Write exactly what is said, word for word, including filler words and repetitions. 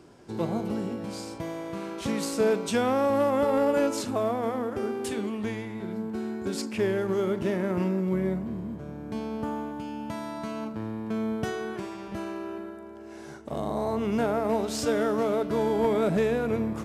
Please. She said, John, it's hard to leave this Carrigan wind. Oh, now, Sarah, go ahead and cry.